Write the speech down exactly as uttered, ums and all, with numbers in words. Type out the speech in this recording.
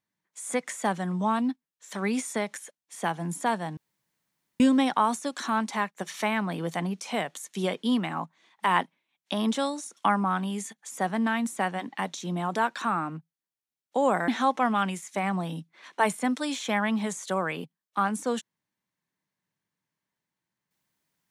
six seven one, three six seven seven. You may also contact the family with any tips via email at angels armanis seven nine seven at gmail dot com, or help Armani's family by simply sharing his story on social